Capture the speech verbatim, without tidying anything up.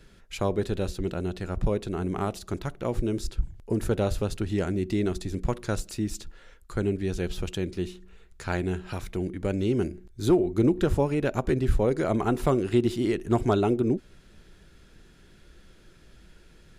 Schau bitte, dass du mit einer Therapeutin, einem Arzt Kontakt aufnimmst. Und für das, was du hier an Ideen aus diesem Podcast ziehst, können wir selbstverständlich keine Haftung übernehmen. So, genug der Vorrede, ab in die Folge. Am Anfang rede ich eh noch mal lang genug.